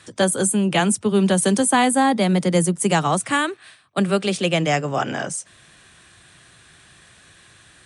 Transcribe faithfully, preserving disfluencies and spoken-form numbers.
Das ist ein ganz berühmter Synthesizer, der Mitte der siebziger rauskam und wirklich legendär geworden ist.